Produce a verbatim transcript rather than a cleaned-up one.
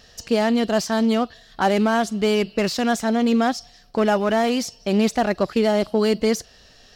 que año tras año, además de personas anónimas, colaboráis en esta recogida de juguetes